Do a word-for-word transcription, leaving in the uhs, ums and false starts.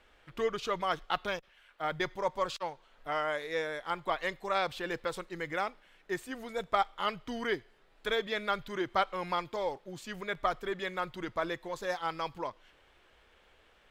Le taux de chômage atteint euh, des proportions euh, en quoi, incroyables chez les personnes immigrantes. Et si vous n'êtes pas entouré, très bien entouré par un mentor, ou si vous n'êtes pas très bien entouré par les conseillers en emploi,